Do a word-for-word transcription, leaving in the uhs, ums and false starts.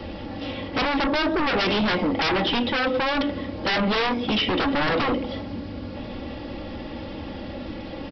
And if a person already has an allergy to a food, then yes, he should avoid it.